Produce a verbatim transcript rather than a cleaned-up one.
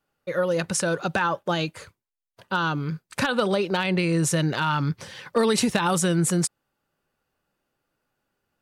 early episode about like um, kind of the late nineties and um, early two thousands and